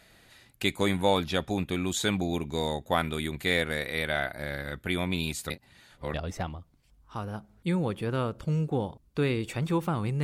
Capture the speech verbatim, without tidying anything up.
che coinvolge appunto il Lussemburgo quando Juncker era eh, primo ministro. 聊一下吗？好的，因为我觉得通过对全球范围内